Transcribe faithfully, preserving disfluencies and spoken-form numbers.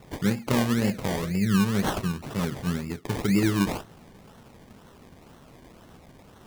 não estava na escola nenhuma assim, sozinha, eu percebi isso.